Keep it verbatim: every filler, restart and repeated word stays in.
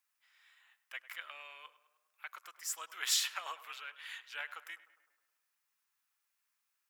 Tak uh, ako to ty sleduješ, alebo že, že ako ty